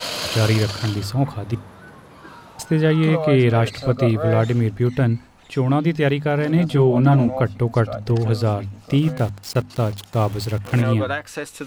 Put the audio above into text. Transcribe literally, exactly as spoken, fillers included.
ਜਾਰੀ ਰੱਖਣ ਦੀ ਸਹੁੰ ਖਾਧੀ। ਦੱਸਦੇ ਜਾਈਏ ਕਿ ਰਾਸ਼ਟਰਪਤੀ ਵਲਾਡੀਮੀਰ ਪੁਟਿਨ ਚੋਣਾਂ ਦੀ ਤਿਆਰੀ ਕਰ ਰਹੇ ਨੇ ਜੋ ਉਹਨਾਂ ਨੂੰ ਘੱਟੋ ਘੱਟ ਦੋ ਹਜ਼ਾਰ ਤੀਹ ਤੱਕ ਸੱਤਾ 'ਚ ਕਾਬਜ਼ ਰੱਖਣਗੀਆਂ।